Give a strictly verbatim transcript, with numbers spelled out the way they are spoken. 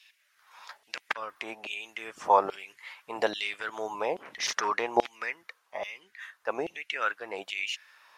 The party gained a following in the labor movement, student movement, and community organizations.